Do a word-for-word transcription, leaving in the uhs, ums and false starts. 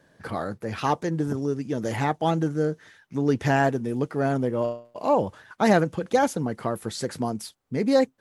car. They hop into the lily, you know, they hop onto the lily pad and they look around and they go, oh, I haven't put gas in my car for six months. Maybe I